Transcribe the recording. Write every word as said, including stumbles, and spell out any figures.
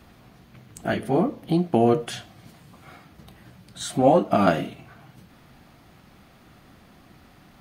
I for import small I.